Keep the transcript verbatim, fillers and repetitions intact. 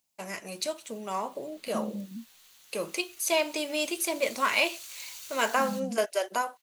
Chẳng hạn ngày trước chúng nó cũng, kiểu Ừm. kiểu, thích xem ti vi, thích xem điện thoại ấy. Nhưng mà tao Ừm. dần dần tao